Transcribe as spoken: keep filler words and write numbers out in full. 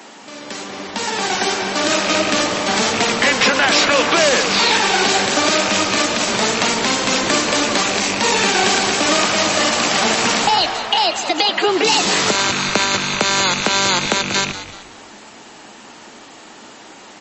International Biz. It's, it's the Big Room Blitz.